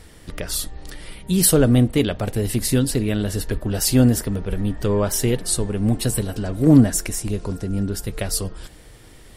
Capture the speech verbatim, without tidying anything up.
el caso. Y solamente la parte de ficción serían las especulaciones que me permito hacer sobre muchas de las lagunas que sigue conteniendo este caso.